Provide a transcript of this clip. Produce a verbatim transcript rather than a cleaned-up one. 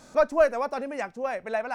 ก็ช่วยแต่ว่าตอนนี้ไม่อยากช่วยเป็นไรปะล่ะ